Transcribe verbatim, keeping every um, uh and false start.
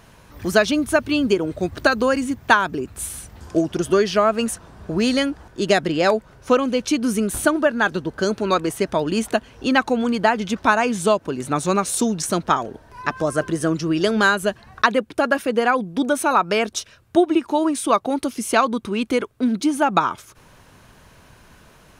Os agentes apreenderam computadores e tablets. Outros dois jovens, William e Gabriel, foram detidos em São Bernardo do Campo, no A B C Paulista, e na comunidade de Paraisópolis, na zona sul de São Paulo. Após a prisão de William Maza, a deputada federal Duda Salabert publicou em sua conta oficial do Twitter um desabafo.